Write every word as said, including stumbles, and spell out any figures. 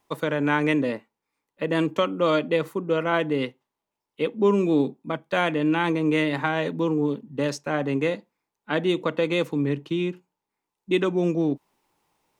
kofere nange nde eɗen toɗɗo ɗe fuɗɗorade e ɓurgu battade nange nge ha e ɓurgu destade nge adi ko tege fu mercure ɗiɗo ɓungu